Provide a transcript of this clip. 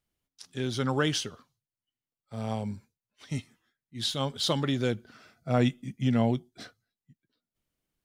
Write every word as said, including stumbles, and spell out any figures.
is an eraser. Um, he, he's some, somebody that, uh, you know,